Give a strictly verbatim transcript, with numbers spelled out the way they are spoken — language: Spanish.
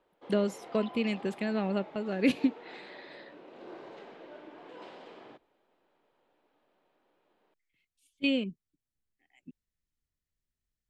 dos continentes que nos vamos a pasar. y- Sí,